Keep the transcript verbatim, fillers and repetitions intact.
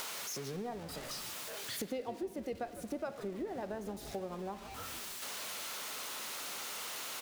C'est génial en fait. C'était, en plus, c'était pas, c'était pas prévu à la base dans ce programme-là.